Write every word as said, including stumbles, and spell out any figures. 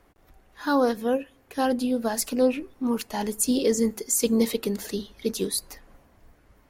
However, cardiovascular mortality isn't significantly reduced.